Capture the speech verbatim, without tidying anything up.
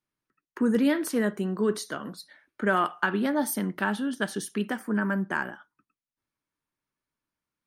Podrien ser detinguts, doncs, però havia de ser en casos de sospita fonamentada.